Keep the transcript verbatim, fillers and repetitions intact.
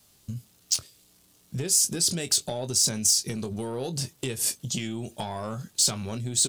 This, this makes all the sense in the world if you are someone who